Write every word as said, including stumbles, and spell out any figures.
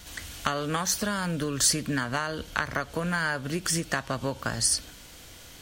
El nostre endolcit Nadal arracona abrics i tapaboques.